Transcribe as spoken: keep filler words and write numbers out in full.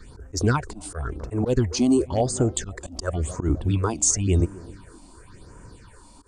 is not confirmed, and whether Ginny also took a devil fruit we might see in the